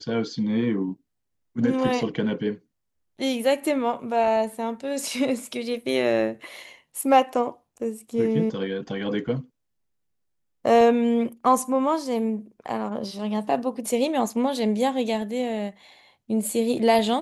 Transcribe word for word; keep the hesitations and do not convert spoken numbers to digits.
ça au ciné ou, ou Netflix sur le Ouais, canapé. exactement. Bah, c'est un peu ce que, ce que j'ai fait euh, ce matin. Parce Ok, que t'as rega- t'as regardé quoi? euh, en ce moment, j'aime. Alors, je regarde pas beaucoup de séries, mais en ce moment, j'aime bien regarder euh, une série, L'Agent.